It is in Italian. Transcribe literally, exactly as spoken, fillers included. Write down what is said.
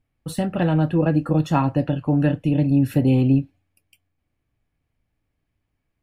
sempre la natura di crociate per convertire gli infedeli.